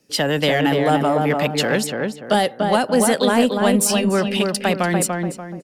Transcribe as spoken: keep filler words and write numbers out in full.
each other there, and I love all of your pictures. But what was it like once you were picked by Barnes?